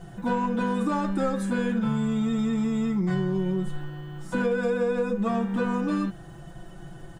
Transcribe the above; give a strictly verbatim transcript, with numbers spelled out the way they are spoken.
Conduza teus filhinhos cedo ao trono